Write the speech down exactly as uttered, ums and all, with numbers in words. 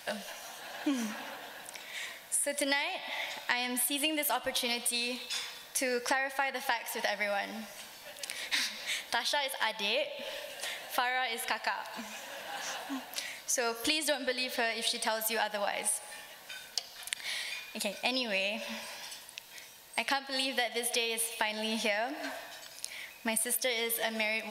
So tonight, I am seizing this opportunity to clarify the facts with everyone. Tasha is adik, Farah is kakak. So please don't believe her if she tells you otherwise. Okay, anyway, I can't believe that this day is finally here. My sister is a married